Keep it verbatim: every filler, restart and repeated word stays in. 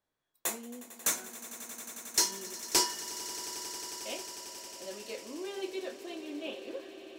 Okay, and then we get really good at playing your name.